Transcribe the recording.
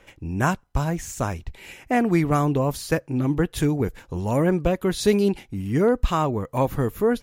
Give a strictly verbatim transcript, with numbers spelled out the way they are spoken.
Not by Sight. And we round off set number two with Lauren Becker singing Your Power of her first